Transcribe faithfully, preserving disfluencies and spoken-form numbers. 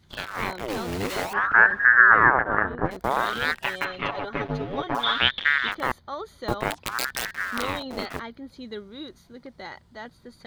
um, counted as it's going through and I don't have to wonder, because also knowing that I can see the roots, look at that, that's the